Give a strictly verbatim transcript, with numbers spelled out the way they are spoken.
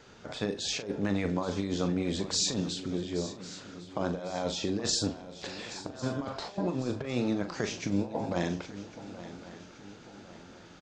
It's shaped many of my views on music since, because you'll find out as you listen. And my problem with being in a Christian rock band